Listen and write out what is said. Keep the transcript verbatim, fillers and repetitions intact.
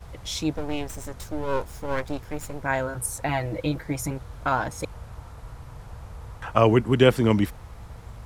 she believes is a tool for decreasing violence and increasing uh, safety. Uh, we're, we're definitely going to be